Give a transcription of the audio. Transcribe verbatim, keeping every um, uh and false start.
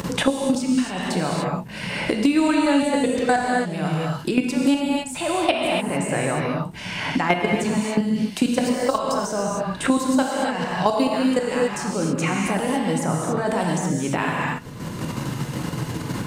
조금씩 팔았죠. 뉴올리언스를 돌아다니며 일종의 새우 행사를 했어요. 낡은 차는 뒷좌석도 없어서 조수석과 어린이들을 갖추고 장사를 하면서 돌아다녔습니다.